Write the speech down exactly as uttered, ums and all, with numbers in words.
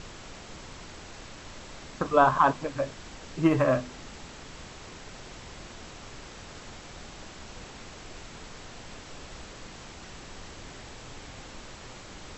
Sebelahan. Iya.